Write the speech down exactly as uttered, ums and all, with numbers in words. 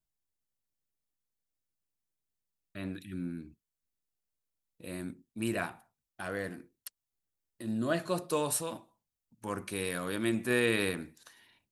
En, en- en- mira, a ver, no es costoso porque obviamente